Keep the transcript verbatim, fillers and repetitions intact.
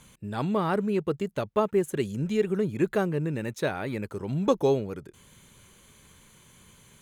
நம்ம ஆர்மிய பத்தி தப்பா பேசுற இந்தியர்களும் இருக்காங்கன்னு நினைச்சா எனக்கு ரொம்ப கோவம் வருது.